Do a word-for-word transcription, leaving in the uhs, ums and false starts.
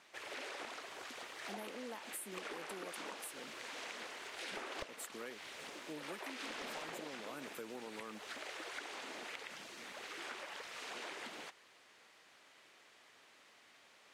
And they all absolutely adored Maxwell. That's great. Well, where can people find you online if they want to learn?